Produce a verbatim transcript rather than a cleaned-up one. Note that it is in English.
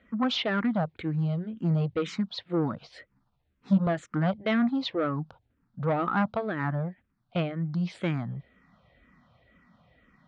was shouted up to him in a bishop's voice. He must let down his rope, draw up a ladder, and descend.